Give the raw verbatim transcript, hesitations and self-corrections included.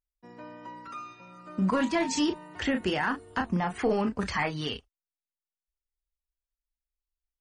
गुर्जर जी, कृपया अपना फोन उठाइए।